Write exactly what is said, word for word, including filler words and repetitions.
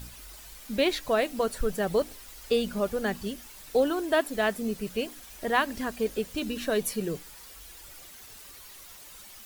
বেশ কয়েক বছর যাবৎ এই ঘটনাটি ওলন্দাজ রাজনীতিতে রাখঢাকের একটি বিষয় ছিল।